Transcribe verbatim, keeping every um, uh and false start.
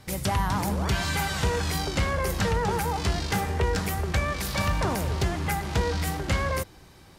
you down.